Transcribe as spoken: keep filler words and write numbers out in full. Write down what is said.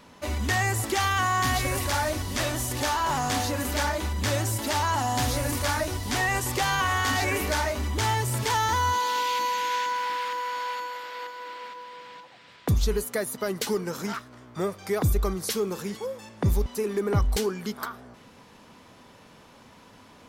Toucher le sky, c'est pas une connerie. Mon cœur, c'est comme une sonnerie. Nouveauté, le mélancolique.